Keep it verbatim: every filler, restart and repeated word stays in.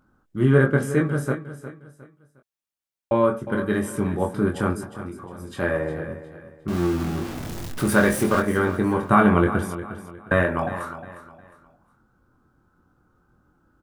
Vivere per sempre, se- o ti perderesti un botto, cioè un sacco di cose, cioè mm, tu saresti praticamente immortale, ma le persone, eh no.